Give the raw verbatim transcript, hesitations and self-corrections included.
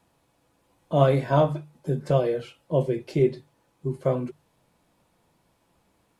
I have the diet of a kid who found